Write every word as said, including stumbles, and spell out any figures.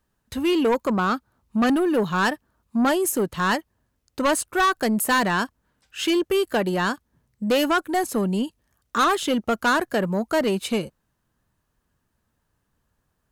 પૃથ્વીલોકમાં મનુલુહાર, મય સુથાર, ત્વષ્ટ્રા કંસારા, શિલ્પી કડિયા, દેવજ્ઞ સોની આ શિલ્પકાર કર્મો કરે છે.